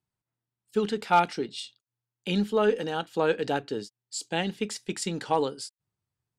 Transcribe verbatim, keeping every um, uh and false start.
filter cartridge, inflow and outflow adapters, spanfix fixing collars,